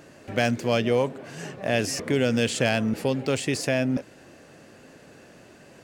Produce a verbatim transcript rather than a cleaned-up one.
Bent vagyok, ez különösen fontos, hiszen